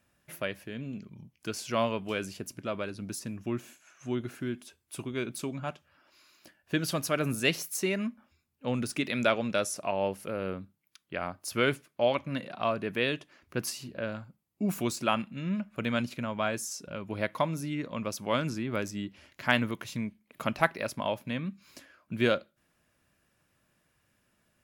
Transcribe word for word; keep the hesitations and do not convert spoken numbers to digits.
Sci-Fi-Film, das Genre, wo er sich jetzt mittlerweile so ein bisschen wohl, wohlgefühlt zurückgezogen hat. Der Film ist von zwanzig sechzehn und es geht eben darum, dass auf äh, ja, zwölf Orten äh, der Welt plötzlich äh, U F Os landen, von denen man nicht genau weiß, äh, woher kommen sie und was wollen sie, weil sie keinen wirklichen Kontakt erstmal aufnehmen. Und wir